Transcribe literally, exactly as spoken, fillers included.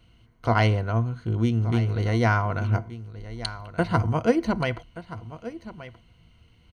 ไกลเนาะก็คือวิ่งวิ่งระยะยาวนะครับถ้าถามว่าเอ้ยทำไมถ้าถามว่าเอ้ยทำไม